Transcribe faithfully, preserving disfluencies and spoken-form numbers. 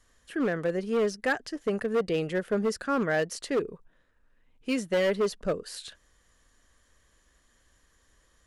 remember that he has got to think of the danger from his comrades, too. He's there at his post.